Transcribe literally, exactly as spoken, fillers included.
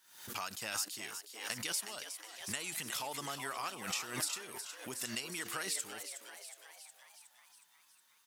Podcast Q. And guess what? Now you can call them on your auto insurance too with the Name Your Price tool.